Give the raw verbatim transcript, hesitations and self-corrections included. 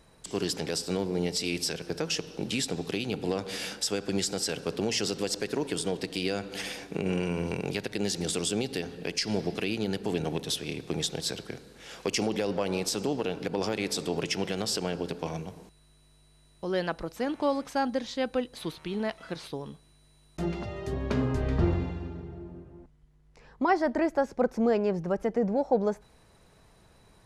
Корисне для встановлення цієї церкви, так, щоб дійсно в Україні була своя помісна церква. Тому що за двадцять п'ять років, знов-таки, я, я таки не зміг зрозуміти, чому в Україні не повинно бути своєї помісної церкви. От чому для Албанії це добре, для Болгарії це добре, чому для нас це має бути погано. Олена Проценко, Олександр Шепель, Суспільне, Херсон. Майже триста спортсменів з двадцяти двох областей